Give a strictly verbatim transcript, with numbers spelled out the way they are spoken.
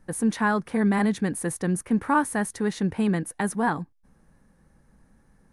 Some childcare management systems can process tuition payments as well.